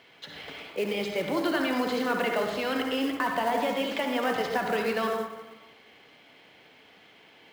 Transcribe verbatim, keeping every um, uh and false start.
En este punto también muchísima precaución. En Atalaya del Cañabat está prohibido